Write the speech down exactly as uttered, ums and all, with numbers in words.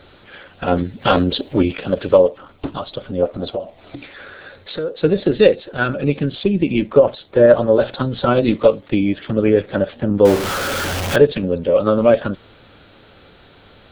Um, and we kind of develop our stuff in the open as well. So, so this is it, um, and you can see that you've got there on the left-hand side, you've got the familiar kind of thimble editing window, and on the right-hand